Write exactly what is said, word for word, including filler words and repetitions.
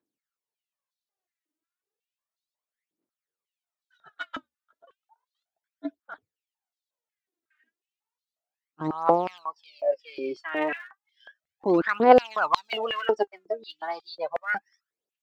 อ๋อ โอเค ๆ ใช่ค่ะ โอ้โฮ ทำให้เราแบบว่าไม่รู้เลยว่าเราจะเป็นเจ้าหญิงอะไรดีเนี่ย เพราะว่า